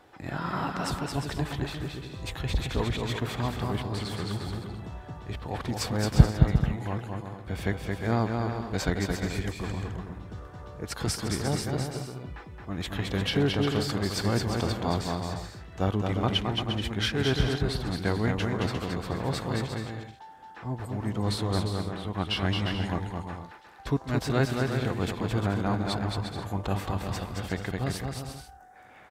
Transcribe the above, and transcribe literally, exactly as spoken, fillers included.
Ja, das war so knifflig. Ich krieg dich, glaube ich, nicht gefahren, aber ich muss es versuchen. Ich brauche die Zweierzeit. Perfekt, ja, ja, besser geht's nicht. Ich hab gewonnen. Jetzt kriegst du die erste und ich krieg dein Schild, dann kriegst du die zweite und das war's. Da du die Matsch manchmal nicht geschildert hast, bist du in der Range, wo das auf jeden Fall ausreicht. Oh Brudi, du hast sogar, sogar einen Schein gemacht. Tut mir jetzt leid, aber ich konnte deinen Namen einfach runterfahren, das hat perfekt gepasst.